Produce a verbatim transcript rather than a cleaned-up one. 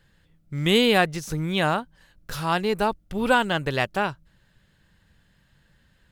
में अज्ज स'ञां खाने दा पूरा नंद लैता।